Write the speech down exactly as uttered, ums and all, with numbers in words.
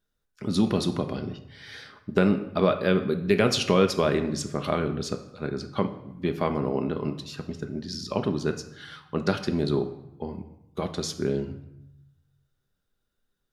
Super, super peinlich. Und dann, aber er, der ganze Stolz war eben diese Ferrari und deshalb hat er gesagt, komm, wir fahren mal eine Runde. Und ich habe mich dann in dieses Auto gesetzt und dachte mir so, um Gottes Willen,